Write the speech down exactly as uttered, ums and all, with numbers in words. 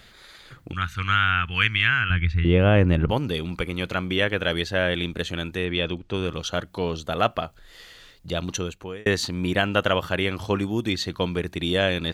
Una zona bohemia a la que se llega en el Bonde, un pequeño tranvía que atraviesa el impresionante viaducto de los Arcos da Lapa. Ya mucho después, Miranda trabajaría en Hollywood y se convertiría en